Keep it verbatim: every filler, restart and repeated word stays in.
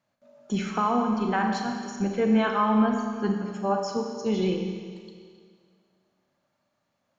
Die Frau und die Landschaft des Mittelmeerraumes sind bevorzugt Sujets.